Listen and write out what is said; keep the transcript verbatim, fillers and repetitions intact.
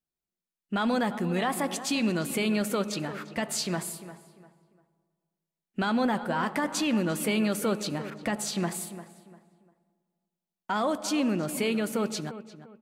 まもなく紫チームの制御装置が復活します。まもなく赤チームの制御装置が復活します。青チームの制御装置が